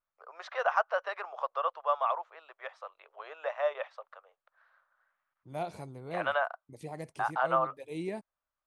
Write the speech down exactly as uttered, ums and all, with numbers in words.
مش كده، حتى تاجر مخدراته بقى معروف ايه اللي بيحصل ليه وايه اللي هيحصل كمان. لا خلي يعني بالك، انا ده في حاجات كتير قوي انا مداريه